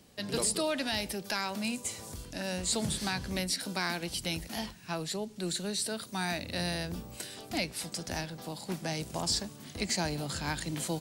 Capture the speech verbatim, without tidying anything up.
Dat stoorde mij totaal niet. Uh, soms maken mensen gebaren dat je denkt, eh, hou eens op, doe eens rustig. Maar uh, nee, ik vond het eigenlijk wel goed bij je passen. Ik zou je wel graag in de volgende